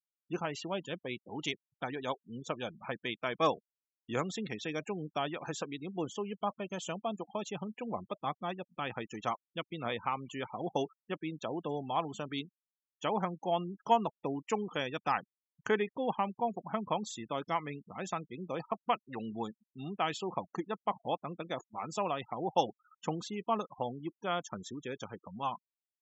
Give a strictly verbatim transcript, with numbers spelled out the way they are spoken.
亦係示威者被堵截，大約有五十人係被逮捕。而響星期四嘅中午，大約係十二點半，數以百計嘅上班族開始響中環畢打街一帶係聚集，一邊係喊住口號，一邊走到馬路上邊，走向干干諾道中嘅一帶。佢哋高喊光復香港、時代革命、解散警隊、刻不容緩、五大訴求缺一不可等等嘅反修例口號。從事法律行業嘅陳小姐就係咁話。